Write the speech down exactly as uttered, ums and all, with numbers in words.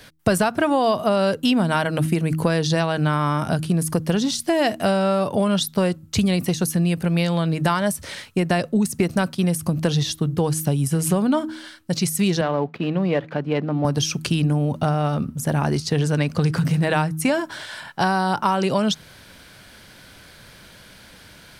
Pa zapravo uh, ima naravno firmi koje žele na uh, kinesko tržište. Uh, ono što je činjenica i što se nije promijenilo ni danas je da je uspjet na kineskom tržištu dosta izazovno. Znači svi žele u Kinu jer kad jednom odeš u Kinu uh, zaradit ćeš za nekoliko generacija. Uh, ali ono što